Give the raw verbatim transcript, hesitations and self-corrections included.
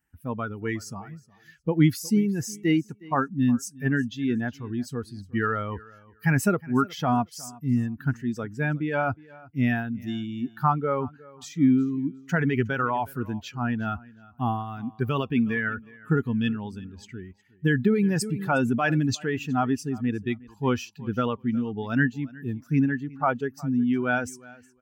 fell by the wayside. But we've seen the State Department's Energy and Natural Resources Bureau kind of set up workshops in countries like Zambia and the Congo to try to make a better offer than China on developing their critical minerals industry. They're doing this because the Biden administration obviously has made a big push to develop renewable energy and clean energy projects in the U S.